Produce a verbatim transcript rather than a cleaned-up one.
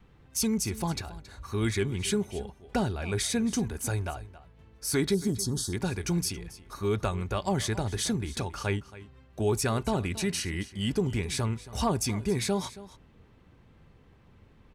经济发展和人民生活带来了深重的灾难。随着疫情时代的终结和党的二十大的胜利召开，国家大力支持移动电商、跨境电商。